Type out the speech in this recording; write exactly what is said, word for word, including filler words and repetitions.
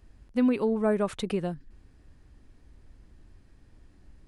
Then we all rode off together.